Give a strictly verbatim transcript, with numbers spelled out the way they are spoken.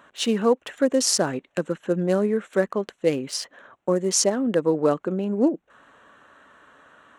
She hoped for the sight of a familiar freckled face or the sound of a welcoming whoop.